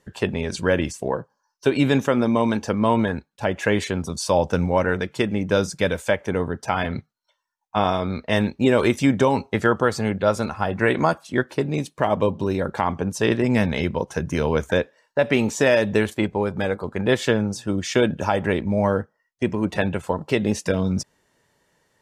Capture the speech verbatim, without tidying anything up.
your kidney is ready for. So even from the moment to moment titrations of salt and water, the kidney does get affected over time. Um, and, you know, if you don't, if you're a person who doesn't hydrate much, your kidneys probably are compensating and able to deal with it. That being said, there's people with medical conditions who should hydrate more, people who tend to form kidney stones.